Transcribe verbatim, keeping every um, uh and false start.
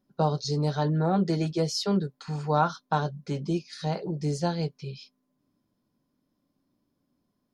porte généralement délégation de pouvoir par des décrets ou des arrêtés.